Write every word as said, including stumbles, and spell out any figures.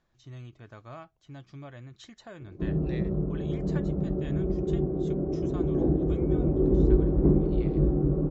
진행이 되다가 지난 주말에는 칠 차였는데 네. 원래 일 차 집회 때는 주최 측 추산으로 오백 명부터 시작을 했거든요. 예.